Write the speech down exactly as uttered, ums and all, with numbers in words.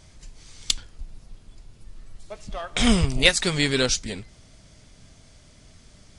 Jetzt können wir wieder spielen.